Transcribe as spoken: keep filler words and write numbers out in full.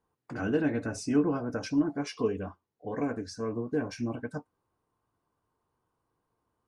Galderak eta ziurgabetasunak asko dira, horregatik zabaldu dute hausnarketa.